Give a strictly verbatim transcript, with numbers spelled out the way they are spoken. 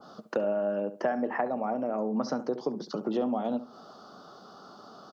تعمل حاجة معينة أو مثلا تدخل باستراتيجية معينة